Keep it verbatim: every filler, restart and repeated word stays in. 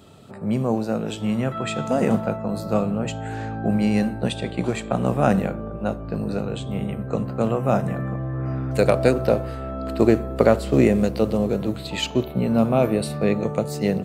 Mimo uzależnienia posiadają taką zdolność, umiejętność jakiegoś panowania nad tym uzależnieniem, kontrolowania go. Terapeuta, który pracuje metodą redukcji szkód, nie namawia swojego pacjenta